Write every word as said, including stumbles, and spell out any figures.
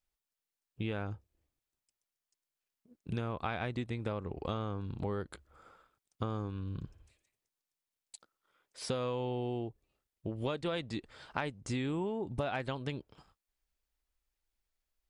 Yeah. No, I I do think that would um work. Um so what do I do? I do, but I don't think